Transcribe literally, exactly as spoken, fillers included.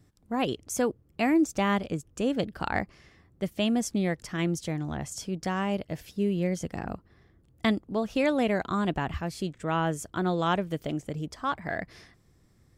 Right. So Erin's dad is David Carr, the famous New York Times journalist who died a few years ago. And we'll hear later on about how she draws on a lot of the things that he taught her.